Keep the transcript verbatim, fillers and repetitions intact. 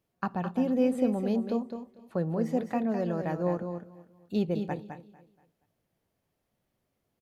A partir de ese momento fue muy cercano del orador y del partido.